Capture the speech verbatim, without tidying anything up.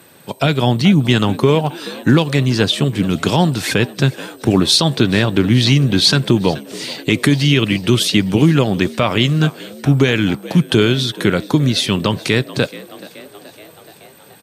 agrandi ou bien encore l'organisation d'une grande fête pour le centenaire de l'usine de Saint-Auban. Et que dire du dossier brûlant des Parines, poubelles coûteuses que la commission d'enquête